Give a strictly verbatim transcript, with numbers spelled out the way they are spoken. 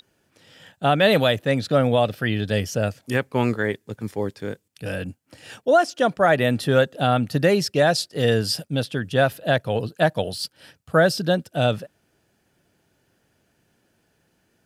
Um, anyway, things going well for you today, Seth? Yep, going great. Looking forward to it. Good. Well, let's jump right into it. Um, today's guest is Mister Jeff Echols, Echols, president of